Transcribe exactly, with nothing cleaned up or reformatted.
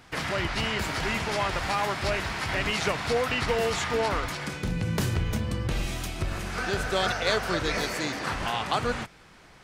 Play D is lethal on the power play, and he's a forty goal scorer. Just done everything this season. one hundred